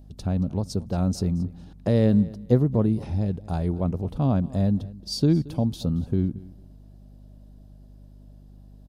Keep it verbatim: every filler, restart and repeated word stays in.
entertainment, lots of dancing, and everybody had a wonderful time. And Sue Thompson, who